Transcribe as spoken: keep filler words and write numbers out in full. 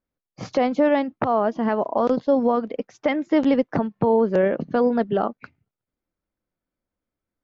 Stenger and Paus have also worked extensively with composer Phil Niblock.